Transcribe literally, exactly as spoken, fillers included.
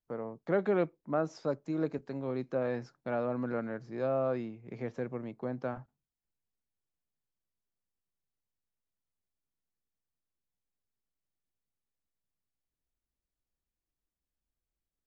Pero creo que lo más factible que tengo ahorita es graduarme de la universidad y ejercer por mi cuenta.